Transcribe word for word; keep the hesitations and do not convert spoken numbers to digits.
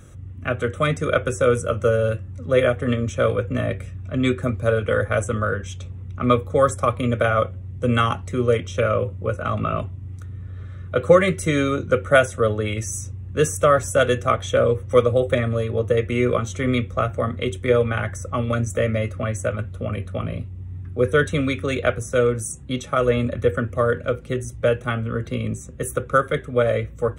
After twenty-two episodes of the Late Afternoon Show with Nick, a new competitor has emerged. I'm of course talking about the Not Too Late Show with Elmo. According to the press release, this star-studded talk show for the whole family will debut on streaming platform H B O Max on Wednesday, May twenty-seventh, twenty twenty. With thirteen weekly episodes, each highlighting a different part of kids' bedtime routines, it's the perfect way for